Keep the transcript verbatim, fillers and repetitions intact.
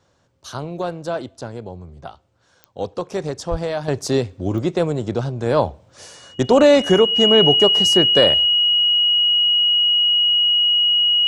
방관자 입장에 머뭅니다. 어떻게 대처해야 할지 모르기 때문이기도 한데요. 이 또래의 괴롭힘을 목격했을 때